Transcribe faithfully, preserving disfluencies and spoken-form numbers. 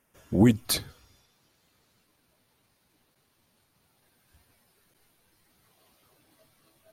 huit.